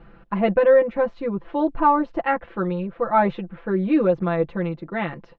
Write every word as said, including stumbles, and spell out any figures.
I had better entrust you with full powers to act for me, for I should prefer you as my attorney to Grant.